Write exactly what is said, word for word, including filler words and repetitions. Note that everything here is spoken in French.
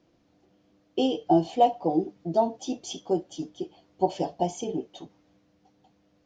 Et un flacon d'antipsychotique pour faire passer le tout.